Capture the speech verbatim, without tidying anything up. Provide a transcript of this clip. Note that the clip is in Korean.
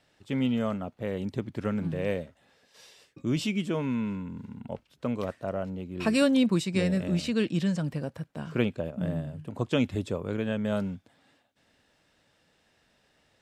유시민 의원 앞에 인터뷰 들었는데 음. 의식이 좀 없었던 것 같다라는 얘기를. 박 의원님이 보시기에는 네. 의식을 잃은 상태 같았다. 그러니까요. 음. 네. 좀 걱정이 되죠. 왜 그러냐면